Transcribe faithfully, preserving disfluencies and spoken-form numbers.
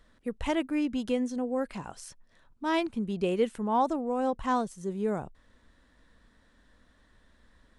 Your pedigree begins in a workhouse. Mine can be dated from all the royal palaces of Europe.